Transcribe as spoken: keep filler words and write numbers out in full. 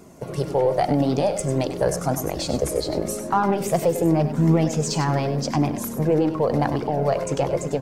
people that need it to make those conservation decisions. Our reefs are facing their greatest challenge, and it's really important that we all work together to give